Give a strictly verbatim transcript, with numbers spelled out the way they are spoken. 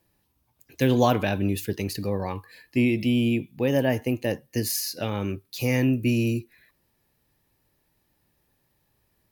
there's a lot of avenues for things to go wrong. The the way that I think that this um, can be